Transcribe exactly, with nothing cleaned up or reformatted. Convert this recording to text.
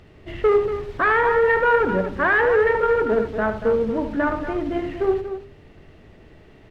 Choux, à la mode, à la mode, ça peut vous planter des choux.